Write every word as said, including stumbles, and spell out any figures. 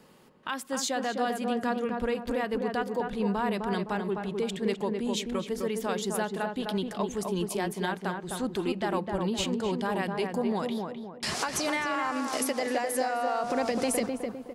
Astăzi, cea de-a doua zi din cadrul proiectului a debutat cu o plimbare până în Parcul Pitești, unde copiii și profesorii s-au așezat la picnic. Au fost inițiați în arta cusutului, dar au pornit și în căutarea de comori. Acțiunea se derulează până pe întâi septembrie.